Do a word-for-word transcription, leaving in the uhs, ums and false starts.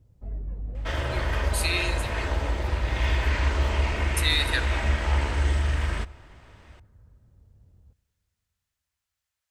Sí, sí, sí, es cierto.